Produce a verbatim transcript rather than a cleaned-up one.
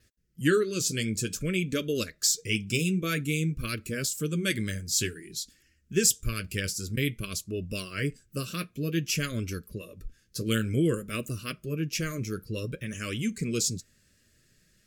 You're listening to twenty X X, a game-by-game podcast for the Mega Man series. This podcast is made possible by the Hot Blooded Challenger Club. To learn more about the Hot Blooded Challenger Club and how you can listen